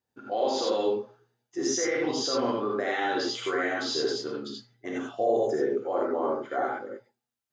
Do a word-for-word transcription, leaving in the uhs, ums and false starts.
also disabled some of Havana's tram systems and halted automotive traffic.